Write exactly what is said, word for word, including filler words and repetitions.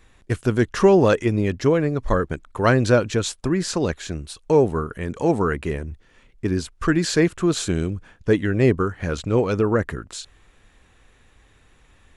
If the Victrola in the adjoining apartment grinds out just three selections over and over again, it is pretty safe to assume that your neighbor has no other records.